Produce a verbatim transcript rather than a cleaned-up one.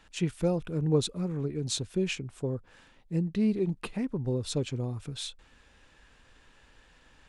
she felt and was utterly insufficient for, indeed incapable of such an office.